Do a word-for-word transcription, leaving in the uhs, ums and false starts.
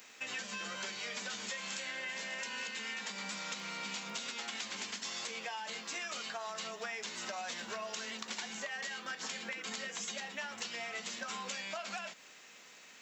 We got into a car away, we started rolling. I said, how much you paid for this? Yeah, nothing, and it's stolen.